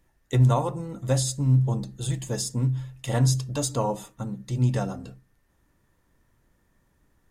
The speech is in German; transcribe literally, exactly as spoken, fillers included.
Im Norden, Westen und Südwesten grenzt das Dorf an die Niederlande.